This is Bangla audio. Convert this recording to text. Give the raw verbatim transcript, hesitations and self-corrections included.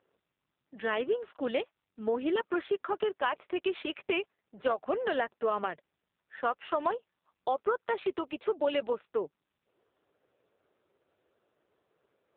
ড্রাইভিং স্কুলে মহিলা প্রশিক্ষকের কাছ থেকে শিখতে জঘন্য লাগতো আমার। সব সময় অপ্রত্যাশিত কিছু বলে বসতো।